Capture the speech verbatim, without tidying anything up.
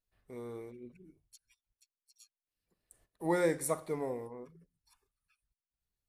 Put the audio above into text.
Euh, ouais, exactement.